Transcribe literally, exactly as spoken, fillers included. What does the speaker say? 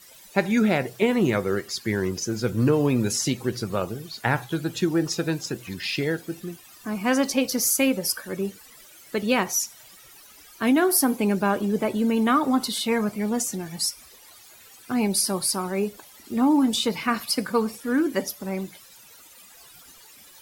Have you had any other experiences of knowing the secrets of others after the two incidents that you shared with me? I hesitate to say this, Curdy, but yes, I know something about you that you may not want to share with your listeners. I am so sorry. No one should have to go through this, but I'm...